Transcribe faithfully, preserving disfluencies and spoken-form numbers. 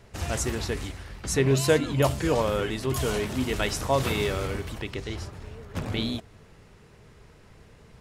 Ah, c'est le seul. C'est le seul healer pur. Euh, les autres, euh, lui, les Maelstrom et euh, le Pipe et Catalyst. Mais il...